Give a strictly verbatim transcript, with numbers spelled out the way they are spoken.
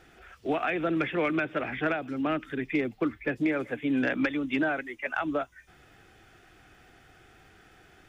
وأيضا مشروع المسرح شراب للمناطق الريفية بكل ثلاثمئة وثلاثين مليون دينار اللي كان أمضى